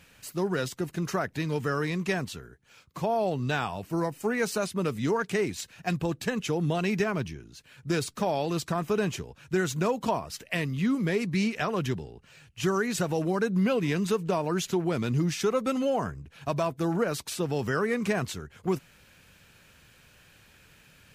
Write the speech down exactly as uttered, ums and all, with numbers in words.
the risk of contracting ovarian cancer. Call now for a free assessment of your case and potential money damages. This call is confidential. There's no cost, and you may be eligible. Juries have awarded millions of dollars to women who should have been warned about the risks of ovarian cancer with